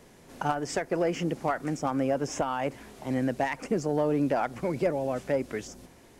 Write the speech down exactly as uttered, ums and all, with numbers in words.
Uh, the circulation department's on the other side, and in the back there's a loading dock where we get all our papers.